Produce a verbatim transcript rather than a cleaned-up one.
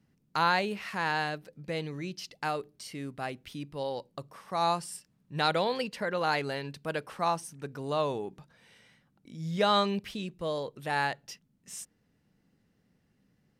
I have been reached out to by people across not only Turtle Island, but across the globe. Young people that